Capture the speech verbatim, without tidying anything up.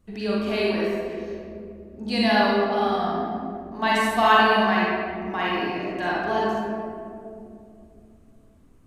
be okay with, you know, um, my spotting and my my the blood